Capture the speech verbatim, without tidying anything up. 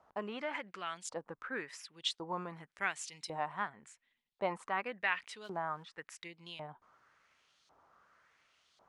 Anita had glanced at the proofs which the woman had thrust into her hands, then staggered back to a lounge that stood near.